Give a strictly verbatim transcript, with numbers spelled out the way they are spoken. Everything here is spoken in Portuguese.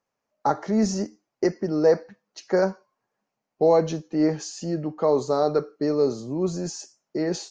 A crise epiléptica pode ter sido causada pelas luzes